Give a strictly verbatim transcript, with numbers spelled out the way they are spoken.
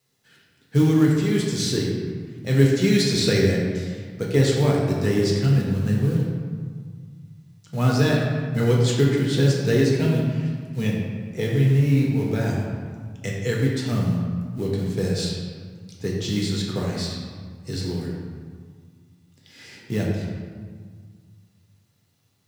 who will refuse to see and refuse to say that. But guess what? The day is coming when they will. Why is that? Remember what the scripture says? The day is coming when every knee will bow and every tongue will confess that Jesus Christ is Lord. Yeah.